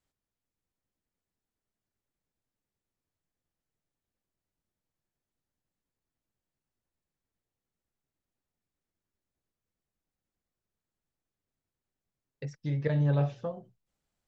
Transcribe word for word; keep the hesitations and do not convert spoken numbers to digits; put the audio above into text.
Est-ce qu'il gagne à la fin?